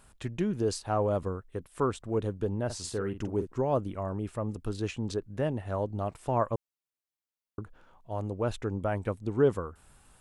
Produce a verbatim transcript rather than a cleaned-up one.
To do this, however, it first would have been necessary to withdraw the army from the positions it then held not far above on the western bank of the river.